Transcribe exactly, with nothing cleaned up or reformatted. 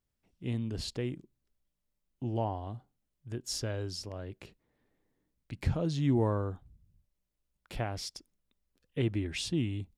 in the state law that says, like, because you are caste A, B, or C,